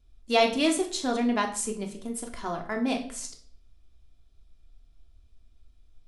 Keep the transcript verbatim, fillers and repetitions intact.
The ideas of children about the significance of color are mixed.